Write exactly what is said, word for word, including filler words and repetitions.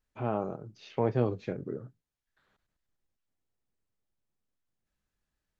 怕双向选择。